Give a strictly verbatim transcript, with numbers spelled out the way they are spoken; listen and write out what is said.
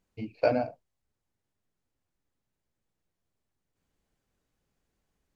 فانا